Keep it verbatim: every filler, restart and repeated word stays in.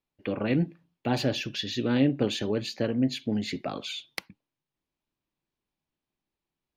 Torrent passa successivament pels següents termes municipals.